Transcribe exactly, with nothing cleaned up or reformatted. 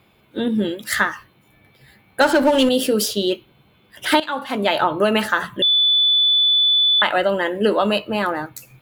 อือฮึค่ะก็คือพรุ่งนี้มีคิวชีตให้เอาแผ่นใหญ่ออกด้วยไหมคะหรือแปะไว้ตรงนั้นหรือว่าไม่ไม่เอาแล้ว